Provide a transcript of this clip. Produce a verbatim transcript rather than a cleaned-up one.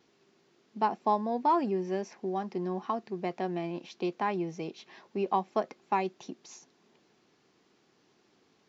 but for mobile users who want to know how to better manage data usage we offered five tips